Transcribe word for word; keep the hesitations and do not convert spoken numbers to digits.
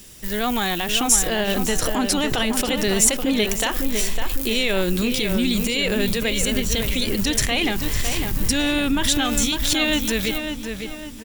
On a la chance euh, d'être entouré par une forêt de sept mille hectares et euh, donc est venue l'idée euh, de baliser des circuits de trail, de marche nordique, de vélo.